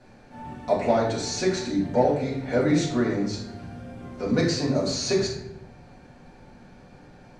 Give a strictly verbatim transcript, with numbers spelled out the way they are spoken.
applied to sixty bulky, heavy screens, the mixing of sixty